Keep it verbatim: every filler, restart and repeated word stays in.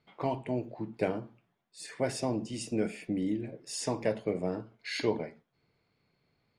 Canton Coutain, soixante-dix-neuf mille cent quatre-vingts Chauray